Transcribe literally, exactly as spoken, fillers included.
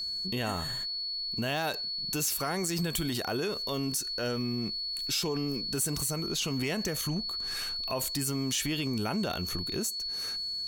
Ja, naja, das fragen sich natürlich alle und ähm, schon das Interessante ist, schon während der Flug auf diesem schwierigen Landeanflug ist,